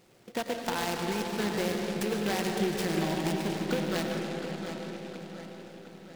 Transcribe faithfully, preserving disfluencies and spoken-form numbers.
Step five, read for a bit, do a gratitude journal, and put good rest.